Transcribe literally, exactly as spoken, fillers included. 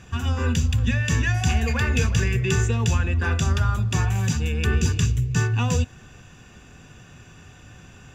Yeah, yeah. And when you play this, you want it at a rampart.